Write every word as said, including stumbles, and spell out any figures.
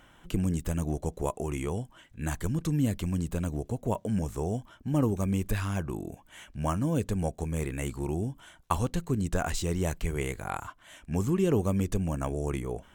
akĩmũnyita na guoko kwa ũrĩo, nake mũtumia akĩmũnyita na guoko kwa ũmotho marũgamĩte handũ. Mwana oete moko merĩ na igũrũ ahote kũnyita aciari ake wega. Mũthuri arũgamĩte mwena wa ũrĩo.